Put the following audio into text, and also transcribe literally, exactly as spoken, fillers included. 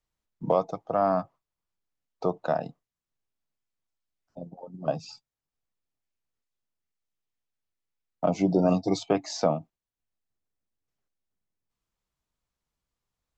Bota pra tocar aí. É bom demais. Ajuda na introspecção.